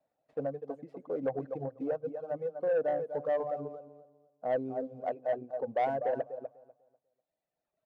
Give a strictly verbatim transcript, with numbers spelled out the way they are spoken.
entrenamiento físico, y los últimos días de entrenamiento era enfocado al, al, al, al combate, a la,